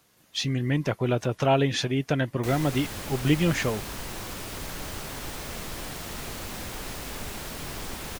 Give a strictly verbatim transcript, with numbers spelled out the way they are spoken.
Similmente a quella teatrale inserita nel programma di "Oblivion Show".